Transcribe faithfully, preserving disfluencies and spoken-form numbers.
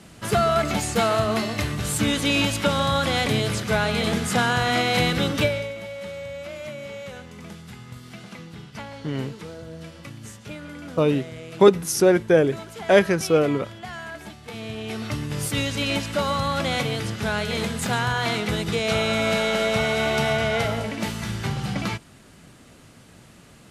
Told you so. Susie's gone and it's crying time again. Hmm. طيب خد السؤال التالت، آخر سؤال بقى. Susie's gone and it's crying time again.